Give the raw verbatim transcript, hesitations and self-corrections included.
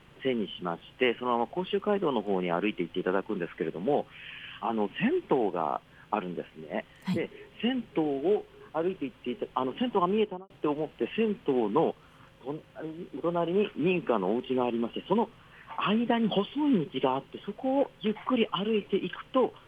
線にしまして、そのまま甲州街道の方に歩いて行っていただくんですけれども、あの銭湯があるんですね、はい、で銭湯を歩いて行っていたあの銭湯が見えたなって思って、銭湯の隣に民家のお家がありまして、その間に細い道があって、そこをゆっくり歩いていくと